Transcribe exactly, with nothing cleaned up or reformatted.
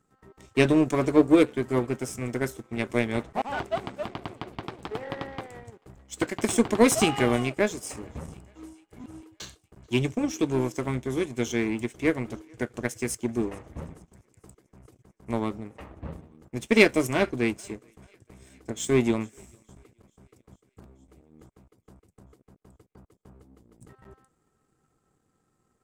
Я думаю про другое, кто играл джи ти эй San Andreas, тут меня поймет. Что как-то все простенько, вам не кажется? Я не помню, чтобы во втором эпизоде, даже или в первом, так, так простецки было. Ну ладно. Но теперь я-то знаю, куда идти. Так что идем.